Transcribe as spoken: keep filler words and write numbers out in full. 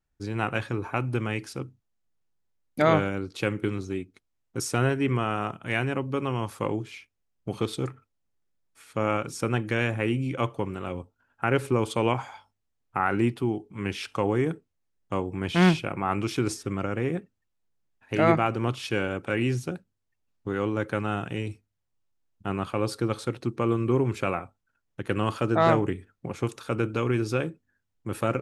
نازلين على الاخر لحد ما يكسب اه. الشامبيونز ليج. السنة دي ما يعني ربنا ما وفقوش وخسر. فالسنة الجاية هيجي أقوى من الأول. عارف لو صلاح عقليته مش قوية أو امم. مش ما عندوش الاستمرارية، هيجي اه. بعد ماتش باريس ده ويقول لك أنا إيه، أنا خلاص كده خسرت البالون دور ومش هلعب. لكن هو خد اه. الدوري وشفت خد الدوري إزاي،